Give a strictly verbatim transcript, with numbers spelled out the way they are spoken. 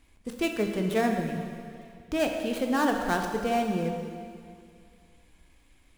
The secret's in Germany. Dick, you should not have crossed the Danube.